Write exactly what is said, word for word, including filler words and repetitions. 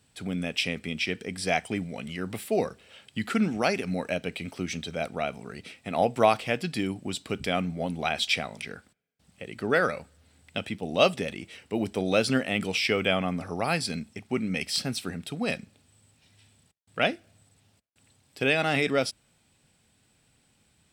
to win that championship exactly one year before. You couldn't write a more epic conclusion to that rivalry, and all Brock had to do was put down one last challenger, Eddie Guerrero. Now, people loved Eddie, but with the Lesnar-Angle showdown on the horizon, it wouldn't make sense for him to win. Right? Today on I Hate Wrestling.